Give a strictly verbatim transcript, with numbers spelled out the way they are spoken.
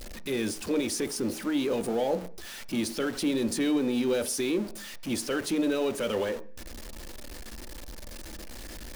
is twenty-six and three overall. He's thirteen and two in the U F C. He's thirteen and oh at featherweight.